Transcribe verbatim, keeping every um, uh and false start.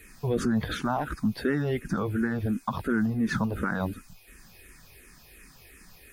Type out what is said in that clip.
was erin geslaagd om twee weken te overleven achter de linies van de vijand.